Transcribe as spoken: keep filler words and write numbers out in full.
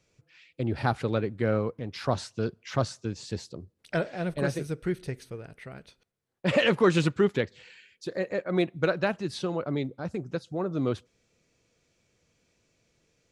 and you have to let it go and trust the trust the system. And, and of course, and think, there's a proof text for that, right? And of course, there's a proof text. So I mean, but that did so much. I mean, I think that's one of the most